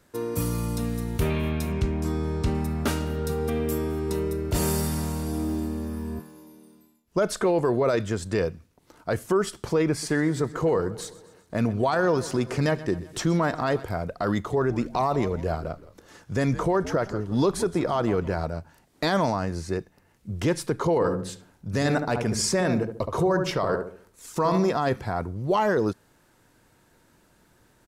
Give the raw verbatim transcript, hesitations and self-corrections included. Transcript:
Let's go over what I just did. I first played a series of chords and wirelessly connected to my iPad. I recorded the audio data. Then Chord Tracker looks at the audio data, analyzes it, gets the chords, then I can send a chord chart from the iPad wireless